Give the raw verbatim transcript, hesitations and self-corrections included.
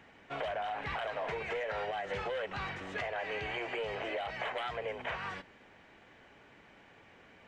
but uh, I don't know who did or why they would. And I mean, you being the uh, prominent